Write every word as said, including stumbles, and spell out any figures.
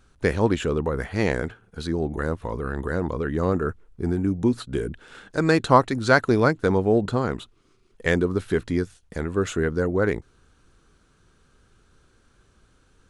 They held each other by the hand, as the old grandfather and grandmother yonder in the new booths did, and they talked exactly like them of old times, and of the fiftieth anniversary of their wedding.